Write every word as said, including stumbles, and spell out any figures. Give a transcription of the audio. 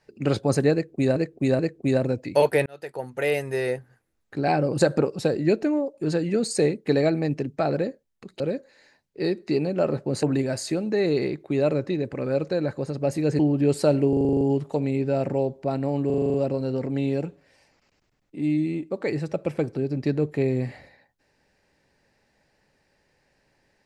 responsabilidad de cuidar, de cuidar, de cuidar de ti. O que no te comprende. Claro, o sea, pero, o sea, yo tengo, o sea, yo sé que legalmente el padre, pues, padre, eh, tiene la responsabilidad, obligación de cuidar de ti, de proveerte de las cosas básicas, estudio, salud, comida, ropa, ¿no? Un lugar donde dormir. Y, ok, eso está perfecto. Yo te entiendo que